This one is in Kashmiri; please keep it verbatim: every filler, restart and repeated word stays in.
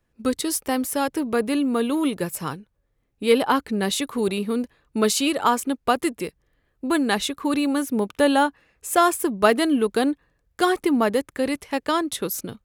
بہٕ چھس تمہ ساتہٕ بدِل ملوٗل گژھان ییٚلہ اکھ نشہٕ خوٗری ہنٛد مشیر آسنہٕ پتہٕ تہ بہٕ نشہٕ خوٗری منٛز مبتلا ساسہٕ بدٮ۪ن لوٗکن کانٛہہ تہ مدد کٔرتھ ہٮ۪کان چھُس نہٕ۔